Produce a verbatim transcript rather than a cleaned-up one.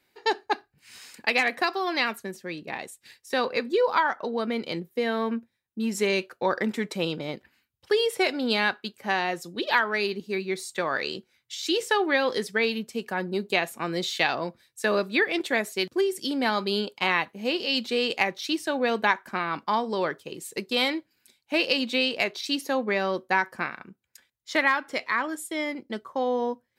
I got a couple announcements for you guys. So if you are a woman in film, music, or entertainment, please hit me up because we are ready to hear your story. She's So Real is ready to take on new guests on this show. So if you're interested, please email me at hey A J at she's so real dot com, all lowercase. Again, hey A J at she's so real dot com. Shout out to Allison, Nicole,